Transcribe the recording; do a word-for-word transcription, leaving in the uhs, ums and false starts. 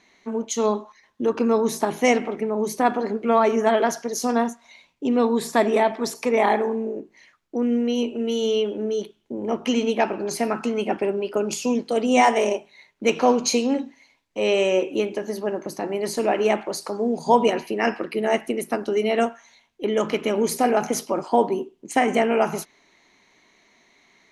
mucho lo que me gusta hacer, porque me gusta, por ejemplo, ayudar a las personas y me gustaría pues crear un, un- mi, mi- mi- no clínica, porque no se llama clínica, pero mi consultoría de, de coaching. Eh, y entonces, bueno, pues también eso lo haría pues como un hobby al final, porque una vez tienes tanto dinero, eh, lo que te gusta lo haces por hobby, ¿sabes? Ya no lo haces.